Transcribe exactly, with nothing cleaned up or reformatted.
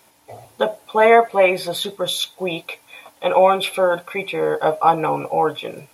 The player plays the Super Squeak, an orange-furred creature of unknown origin.